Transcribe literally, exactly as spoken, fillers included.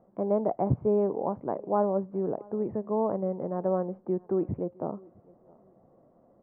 and then the essay was like one was due like two weeks ago and then another one is due two weeks later.